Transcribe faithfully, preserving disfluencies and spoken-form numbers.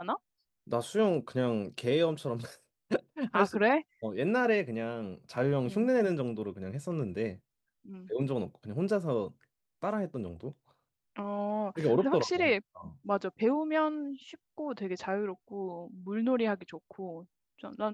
하나? 나 수영 그냥 개엄처럼 할 아, 수, 그래? 어, 옛날에 그냥 자유형 응, 흉내내는 정도로 그냥 했었는데 응. 배운 적은 없고 그냥 혼자서 따라했던 정도? 어, 되게 근데 어렵더라고. 확실히, 어. 맞아. 배우면 쉽고 되게 자유롭고, 물놀이 하기 좋고, 난